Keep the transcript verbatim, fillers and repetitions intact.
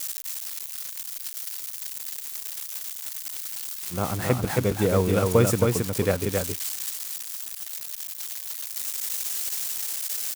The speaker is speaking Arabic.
لا انا احب الحاجات دي قوي. لا كويس انك كويس انك كنت بتدعي دي.